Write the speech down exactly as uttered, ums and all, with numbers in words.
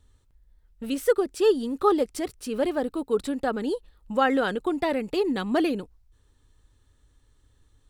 విసుగొచ్చే ఇంకో లెక్చర్ చివరి వరకు కూర్చుంటామని వాళ్ళు అనుకుంటారంటే నమ్మలేను.